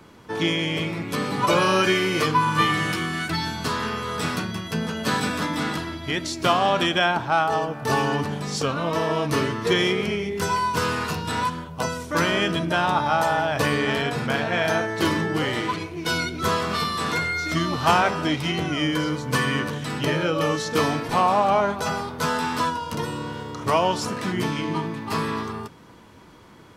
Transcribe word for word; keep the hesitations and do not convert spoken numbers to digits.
Buddy and me. It started out one summer day. A friend and I had mapped a way to hike the hills near Yellowstone Park, cross the creek